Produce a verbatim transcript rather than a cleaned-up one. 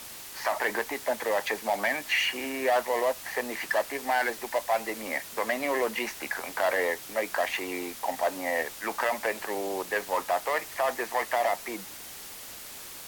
s-a pregătit pentru acest moment și a evoluat semnificativ, mai ales după pandemie. Domeniul logistic, în care noi ca și companie lucrăm pentru dezvoltatori, s-a dezvoltat rapid